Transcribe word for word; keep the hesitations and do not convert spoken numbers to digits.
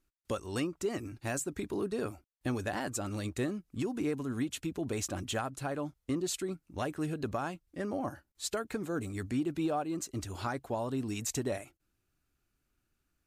But LinkedIn has the people who do. And with ads on LinkedIn, you'll be able to reach people based on job title, industry, likelihood to buy, and more. Start converting your B two B audience into high-quality leads today.